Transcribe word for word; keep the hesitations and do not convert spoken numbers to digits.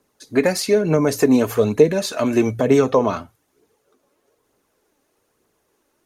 Grècia només tenia fronteres amb l'Imperi Otomà.